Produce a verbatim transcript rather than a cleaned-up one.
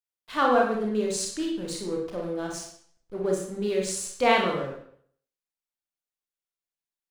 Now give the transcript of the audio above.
However, the mere speakers who were killing us, it was mere stammering.